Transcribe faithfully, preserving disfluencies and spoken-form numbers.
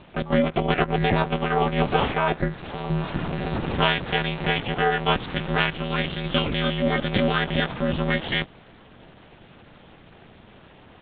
Agree with the winner on behalf of our O'Neill subscribers. Ryan Penny, thank you very much. Congratulations, O'Neill. You are the new I B F Cruiserweight champion.